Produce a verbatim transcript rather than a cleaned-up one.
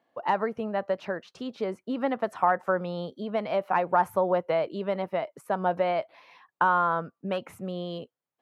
everything that the church teaches, even if it's hard for me, even if I wrestle with it, even if it, some of it um, makes me